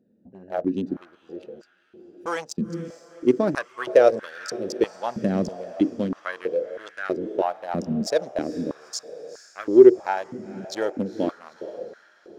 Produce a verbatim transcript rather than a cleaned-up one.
and uh, begin to build positions. For instance, if I had three thousand dollars and spent one thousand dollars when Bitcoin traded at four thousand dollars, five thousand dollars, and seven thousand dollars, I would have had zero point five nine Bitcoin.